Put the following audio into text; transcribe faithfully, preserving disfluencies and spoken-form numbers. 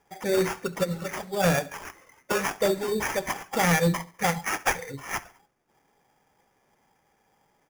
first begin with words is the use of scale gestures.